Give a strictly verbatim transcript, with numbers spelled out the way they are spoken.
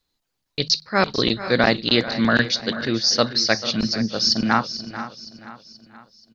It's probably a good idea to merge the two subsections into synopsis.